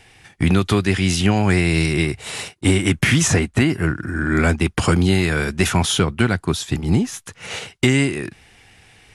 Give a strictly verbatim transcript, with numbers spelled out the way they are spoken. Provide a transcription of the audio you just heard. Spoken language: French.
une autodérision et, et, et puis ça a été l'un des premiers défenseurs de la cause féministe et